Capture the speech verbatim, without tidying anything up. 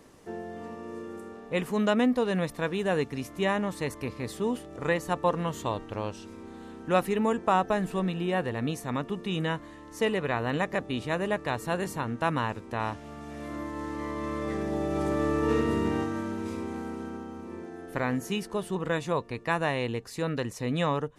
El fundamento de nuestra vida de cristianos es que Jesús reza por nosotros. Lo afirmó el Papa en su homilía de la misa matutina celebrada en la capilla de la Casa de Santa Marta. Francisco subrayó que cada elección del Señor